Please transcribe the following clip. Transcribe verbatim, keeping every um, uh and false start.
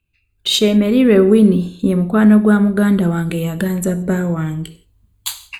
Tushemerirwe Winnie ye mukwano gwa muganda wange eyaganza bba wange.